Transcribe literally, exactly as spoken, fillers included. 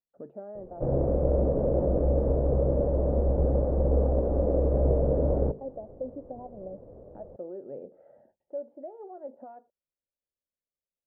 Return on investment. Hi, Beth. Thank you for having me. Absolutely. So today I want to talk